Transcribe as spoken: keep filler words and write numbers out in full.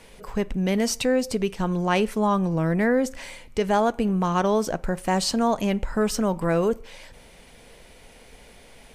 equip ministers to become lifelong learners, developing models of professional and personal growth.